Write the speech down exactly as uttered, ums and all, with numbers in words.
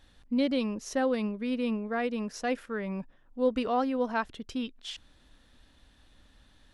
Knitting, sewing, reading, writing, ciphering will be all you will have to teach.